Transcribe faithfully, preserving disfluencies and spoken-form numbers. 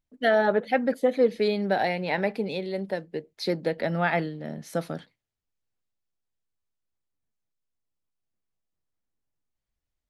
انت بتحب تسافر فين بقى؟ يعني اماكن ايه اللي انت بتشدك، انواع السفر؟